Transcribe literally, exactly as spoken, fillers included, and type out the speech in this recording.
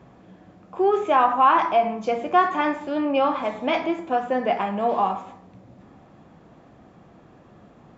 Khoo Seow Hwa and Jessica Tan Soon Neo has met this person that I know of